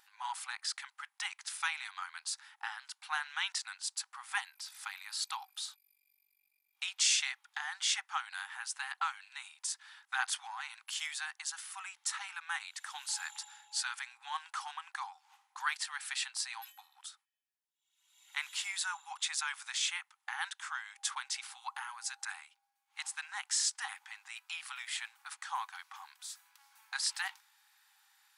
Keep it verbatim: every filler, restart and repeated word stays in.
Marflex can predict failure moments and plan maintenance to prevent failure stops. Each ship and ship owner has their own needs. That's why Incusa is a fully tailor-made concept, serving one common goal: greater efficiency on board. Incusa watches over the ship and crew twenty-four hours a day. It's the next step in the evolution of cargo pumps. A step